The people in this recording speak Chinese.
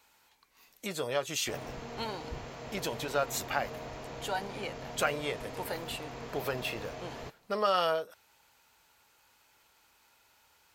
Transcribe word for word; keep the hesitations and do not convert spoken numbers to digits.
一种要去选的，嗯，一种就是要指派的，专业的，专业的，不分区，不分区的，嗯。那么